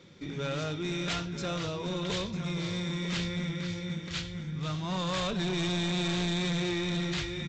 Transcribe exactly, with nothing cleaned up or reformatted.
بابي أنت وأمي ومالي